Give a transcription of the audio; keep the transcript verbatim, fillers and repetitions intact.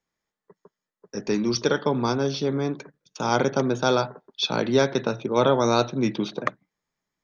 Eta industriako management zaharretan bezala, sariak eta zigorrak banantzen dituzte.